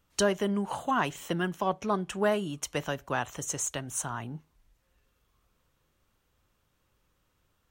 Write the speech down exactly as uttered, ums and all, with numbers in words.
Doedden nhw chwaith ddim yn fodlon dweud beth oedd gwerth y system sain.